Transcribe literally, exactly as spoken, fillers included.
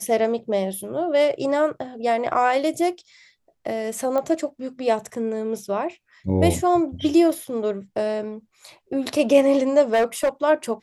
seramik mezunu ve inan yani ailecek e, sanata çok büyük bir yatkınlığımız var. Ve Oo. şu an biliyorsundur e, ülke genelinde workshoplar çok